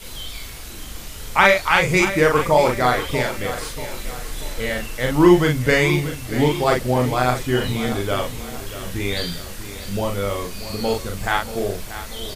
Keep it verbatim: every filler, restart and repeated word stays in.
I I hate to ever call a guy a can't miss. And and Ruben Bain looked like one last year, and he ended up being one of the most impactful